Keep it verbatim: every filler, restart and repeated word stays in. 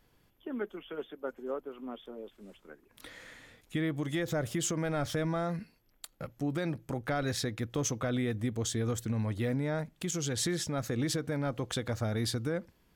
και με τους συμπατριώτες μας στην Αυστραλία. Κύριε Υπουργέ, θα αρχίσω με ένα θέμα που δεν προκάλεσε και τόσο καλή εντύπωση εδώ στην Ομογένεια και ίσως εσείς να θελήσετε να το ξεκαθαρίσετε.